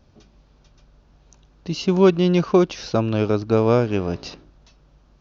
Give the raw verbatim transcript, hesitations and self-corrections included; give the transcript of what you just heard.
ты сегодня не хочешь со мной разговаривать